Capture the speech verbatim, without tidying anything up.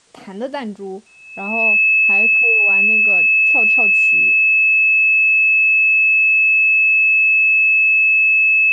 弹的弹珠，然后还可以玩那个跳跳棋。